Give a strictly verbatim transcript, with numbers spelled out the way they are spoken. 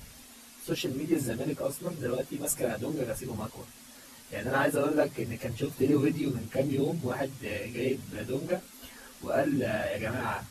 السوشيال ميديا الزمالك اصلا دلوقتي ماسكه دونج غسيل ومكوى. يعني انا عايز اقول لك ان كان شفت له فيديو من كام يوم واحد جايب دونجا وقال يا جماعه